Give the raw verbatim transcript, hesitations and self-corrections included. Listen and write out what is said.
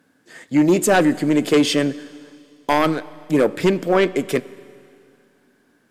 You need to have your communication on, you know, pinpoint. It can